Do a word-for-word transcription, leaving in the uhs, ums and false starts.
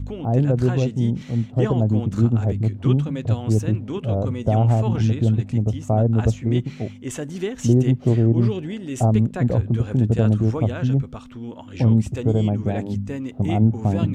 conte et la tragédie, les rencontres avec d'autres metteurs en scène, d'autres comédiens ont forgé son éclectisme assumé et sa diversité. Aujourd'hui, les spectacles de Rêve de théâtre voyagent un peu partout en région Occitanie, Nouvelle-Aquitaine et Auvergne.